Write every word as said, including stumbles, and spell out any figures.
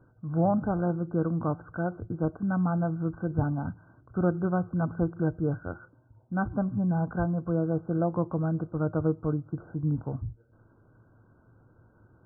Włącza lewy kierunkowskaz i zaczyna manewr wyprzedzania, który odbywa się na przejściu dla pieszych. Następnie na ekranie pojawia się logo Komendy Powiatowej Policji w Świdniku.